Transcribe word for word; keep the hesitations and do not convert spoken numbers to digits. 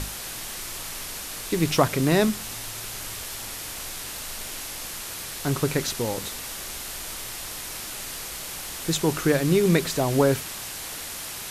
Give your track a name. And click export. This will create a new mixdown wave